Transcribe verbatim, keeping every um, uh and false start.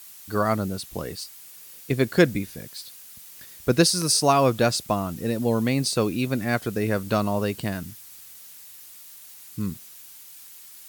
ground in this place, if it could be fixed. But this is the Slough of Despond, and it will remain so even after they have done all they can. Hmm.